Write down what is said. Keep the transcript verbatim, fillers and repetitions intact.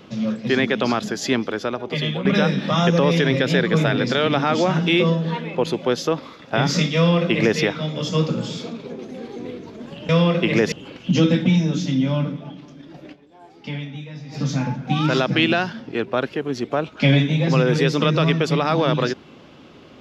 tiene que tomarse siempre. Esa es la foto simbólica que todos tienen que hacer, que está el letrero de las aguas y, por supuesto, la iglesia. Iglesia. Yo te pido, Señor, que bendigas estos artistas. Esta es la pila y el parque principal. Como les decía hace un rato, aquí empezó las aguas.